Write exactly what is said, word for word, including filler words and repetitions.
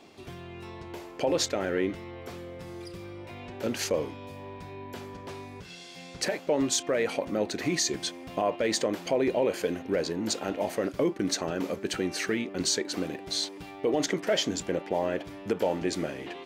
polystyrene and foam. Tecbond spray hot melt adhesives are based on polyolefin resins and offer an open time of between three and six minutes. But once compression has been applied, the bond is made.